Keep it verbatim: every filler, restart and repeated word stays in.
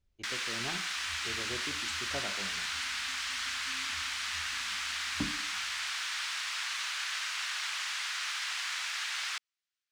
itekeena edo beti piztuta dagoena.